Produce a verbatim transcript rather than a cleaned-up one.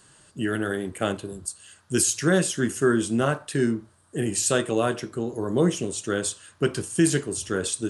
urinary incontinence. The stress refers not to any psychological or emotional stress, but to physical stress. The